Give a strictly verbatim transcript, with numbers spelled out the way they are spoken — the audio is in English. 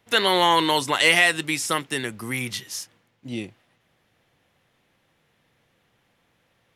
Something along those lines. It had to be something egregious. Yeah.